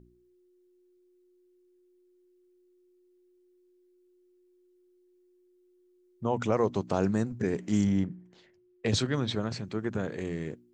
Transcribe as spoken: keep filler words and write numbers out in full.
No, claro, totalmente. Y eso que mencionas, siento que ta- eh,